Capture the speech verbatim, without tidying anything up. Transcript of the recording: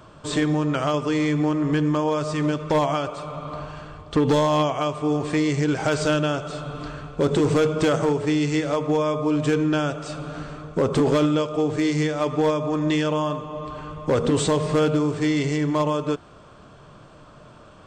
موسم عظيم من مواسم الطاعات تضاعف فيه الحسنات وتفتح فيه أبواب الجنات وتغلق فيه أبواب النيران وتصفد فيه مرد